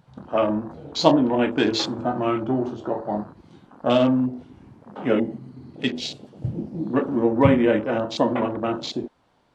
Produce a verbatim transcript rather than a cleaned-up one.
Um, something like this, in fact my own daughter's got one, um, you know, it's will radiate out something like about six